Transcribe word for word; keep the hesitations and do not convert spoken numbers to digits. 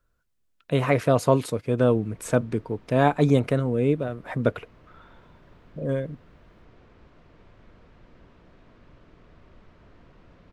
اي حاجه فيها صلصه كده ومتسبك وبتاع، ايا كان هو ايه بقى بحب اكله. آه،